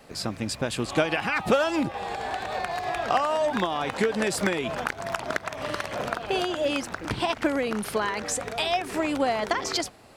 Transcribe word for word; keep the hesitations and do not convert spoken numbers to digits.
Something special is going to happen. Oh my goodness me. He is peppering flags everywhere. That's just